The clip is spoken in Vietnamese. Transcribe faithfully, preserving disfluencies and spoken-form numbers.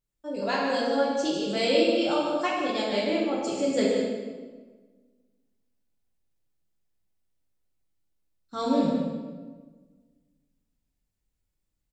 Chỉ có ba người thôi, chị với cái ông khách người Nhật đấy với một chị phiên dịch. Không,